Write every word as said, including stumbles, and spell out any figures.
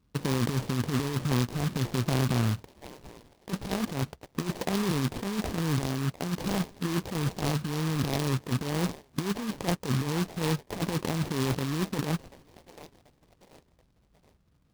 In addition to those new processes order, the project, which ended in twenty twenty-one and cost three point five million dollars to build, reconstructed Rose Hills public entry with a new pedestrian